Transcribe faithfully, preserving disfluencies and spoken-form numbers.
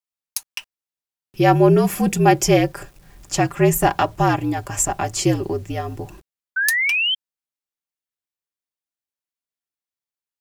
Yamo nofut matek chakre sa apar nyaka sa achiel odhiambo.